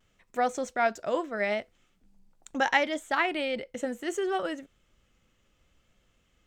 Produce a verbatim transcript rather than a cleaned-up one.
Brussels sprouts over it. But I decided, since this is what was